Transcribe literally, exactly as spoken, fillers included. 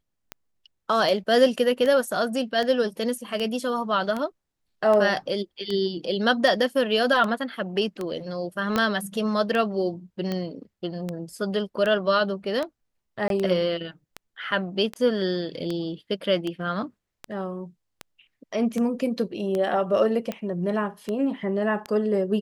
اه البادل كده كده، بس قصدي البادل والتنس الحاجات دي شبه بعضها. اه. فالمبدأ ده في الرياضة عامة حبيته، انه فاهمة ماسكين مضرب وبنصد الكرة لبعض وكده. ايوه. آه، حبيت ال- الفكرة دي فاهمة. اه. انت ممكن تبقي، بقول لك احنا بنلعب فين، احنا بنلعب كل